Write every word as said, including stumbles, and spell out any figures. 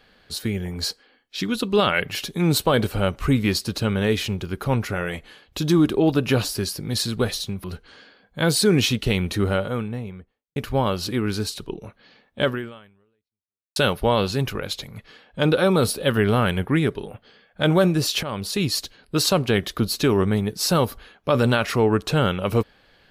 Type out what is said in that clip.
feelings. She was obliged, in spite of her previous determination to the contrary, to do it all the justice that Missus Westenfeld. As soon as she came to her own name, it was irresistible. Every line itself was interesting, and almost every line agreeable, and when this charm ceased, the subject could still remain itself by the natural return of her